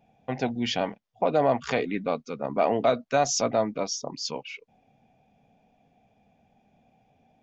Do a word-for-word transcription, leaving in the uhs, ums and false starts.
سمت گوشمه. خودم هم خیلی داد زدم و اونقدر دست زدم دستم سرخ شد.